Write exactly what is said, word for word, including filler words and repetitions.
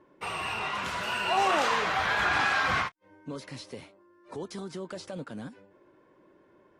もしかして紅茶を浄化したのかな？